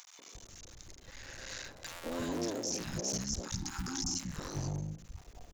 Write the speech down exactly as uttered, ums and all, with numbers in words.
прямая трансляция спартак арсенал